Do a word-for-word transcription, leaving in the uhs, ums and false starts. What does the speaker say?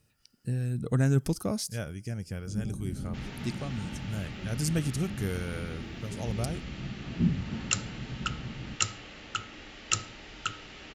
Uh, de Orlando podcast? Ja, die ken ik. Ja. Dat is een hele goede grap. Die kwam niet. Nee. Ja, het is een beetje druk uh, bij ons allebei.